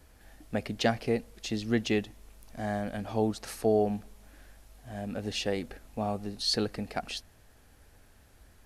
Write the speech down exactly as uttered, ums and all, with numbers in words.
make a jacket which is rigid and, and holds the form um, of the shape while the silicone captures.